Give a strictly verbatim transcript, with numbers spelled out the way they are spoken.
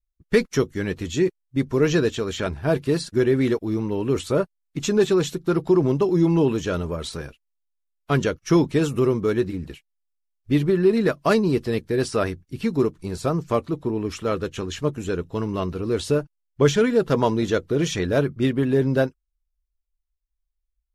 Pek çok yönetici, bir projede çalışan herkes göreviyle uyumlu olursa, içinde çalıştıkları kurumun da uyumlu olacağını varsayar. Ancak çoğu kez durum böyle değildir. Birbirleriyle aynı yeteneklere sahip iki grup insan farklı kuruluşlarda çalışmak üzere konumlandırılırsa, başarıyla tamamlayacakları şeyler birbirlerinden